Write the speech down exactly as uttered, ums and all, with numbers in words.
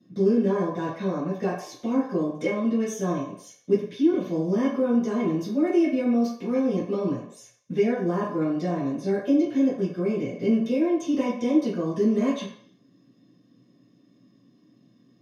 Blue Nile dot com have got sparkle down to a science, with beautiful lab-grown diamonds worthy of your most brilliant moments. Their lab-grown diamonds are independently graded and guaranteed identical to natural.